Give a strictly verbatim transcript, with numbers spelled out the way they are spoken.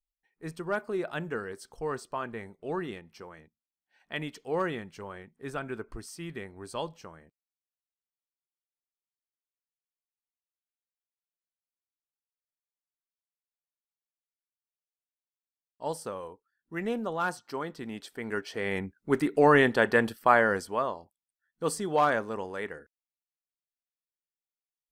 is directly under its corresponding orient joint, and each orient joint is under the preceding result joint. Also, rename the last joint in each finger chain with the orient identifier as well. You'll see why a little later.